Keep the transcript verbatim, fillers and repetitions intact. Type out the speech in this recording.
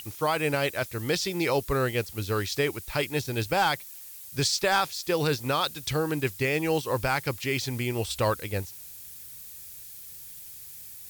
On Friday night, after missing the opener against Missouri State with tightness in his back, the staff still has not determined if Daniels or backup Jason Bean will start against